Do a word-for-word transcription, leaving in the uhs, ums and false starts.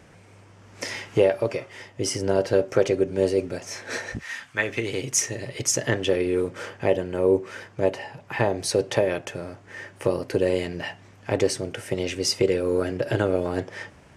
Yeah, okay, this is not uh, pretty good music, but maybe it's uh, it's enjoy you, I don't know, but I am so tired to, for today, and I just want to finish this video and another one